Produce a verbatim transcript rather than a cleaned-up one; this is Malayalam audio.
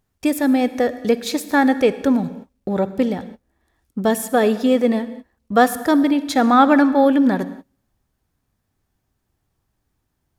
കൃത്യസമയത്ത് ലക്ഷ്യസ്ഥാനത്ത് എത്തുമോ? ഉറപ്പില്ല. ബസ് വൈകിയതിന് ബസ് കമ്പനി ക്ഷമാപണം പോലും നടത്തി.